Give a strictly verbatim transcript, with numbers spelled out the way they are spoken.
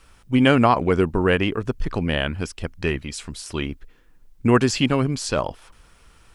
We know not whether Baretti or the pickle man has kept Davies from sleep, nor does he know himself.